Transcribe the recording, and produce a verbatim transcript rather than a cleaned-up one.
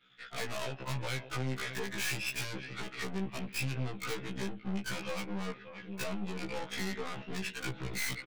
Eine Aufarbeitung der Geschichte wird von dem amtierenden Präsidenten Nicaraguas, Daniel Ortega, nicht gewünscht.